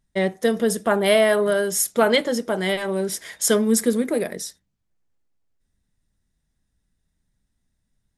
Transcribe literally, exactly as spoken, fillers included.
É, Tampas e Panelas, Planetas e Panelas, são músicas muito legais.